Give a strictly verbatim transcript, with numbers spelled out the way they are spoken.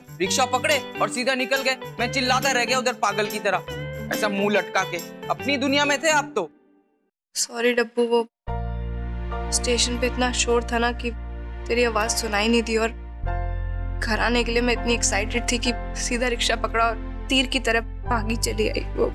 Rickshaw पकड़े और सीधा निकल गए। मैं चिल्लाता रह गया उधर पागल की तरह, ऐसा मुंह लटका के। अपनी दुनिया में थे आप तो। सॉरी डब्बू, वो स्टेशन पे इतना शोर था ना कि तेरी आवाज सुनाई नहीं दी, और घर आने के लिए मैं इतनी एक्साइटेड थी कि सीधा रिक्शा पकड़ा और तीर की तरफ भागी चली आई। वो